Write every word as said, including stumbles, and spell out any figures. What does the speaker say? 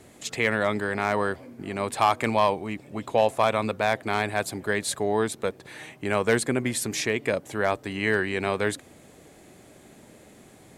Tanner Unger and I were, you know, talking while we, we qualified on the back nine, had some great scores, but, you know, there's going to be some shakeup throughout the year. You know, there's